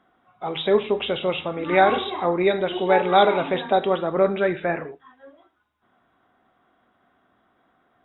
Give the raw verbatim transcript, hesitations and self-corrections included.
Els seus successors familiars haurien descobert l'art de fer estàtues de bronze i ferro.